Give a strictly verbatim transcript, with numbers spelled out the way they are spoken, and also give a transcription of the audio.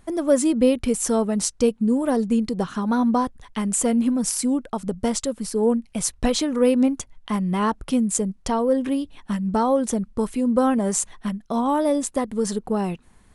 And the wazir bade his servants take Nur al-Din to the hammam bath and send him a suit of the best of his own, a special raiment, and napkins and towelry and bowls and perfume burners and all else that was required.